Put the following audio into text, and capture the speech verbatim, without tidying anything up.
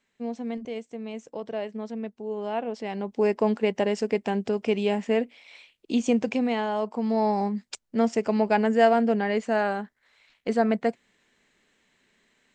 Lastimosamente este mes otra vez no se me pudo dar, o sea, no pude concretar eso que tanto quería hacer y siento que me ha dado como, no sé, como ganas de abandonar esa, esa meta